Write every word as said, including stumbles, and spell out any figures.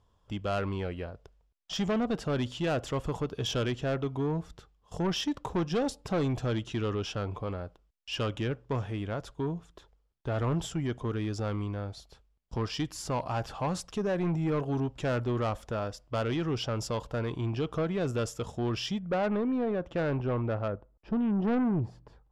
دی برمی آید. شیوانا به تاریکی اطراف خود اشاره کرد و گفت خورشید کجاست تا این تاریکی را روشن کند؟ شاگرد با حیرت گفت در آن سوی کره زمین است. خورشید ساعت هاست که در این دیار غروب کرده و رفته است. برای روشن ساختن اینجا کاری از دست خورشید بر نمی آید که انجام دهد، چون اینجا نیست.